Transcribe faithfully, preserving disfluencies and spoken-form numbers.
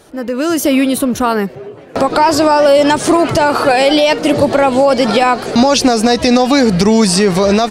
Надивилися юні сумчани. Показували на фруктах електрику проводять, як. Можна знайти нових друзів,